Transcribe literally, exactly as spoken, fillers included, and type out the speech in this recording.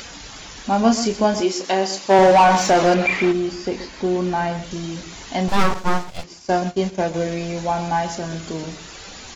Number sequence is S four one seven three six two nine G and date of birth is seventeenth February one nine seven two.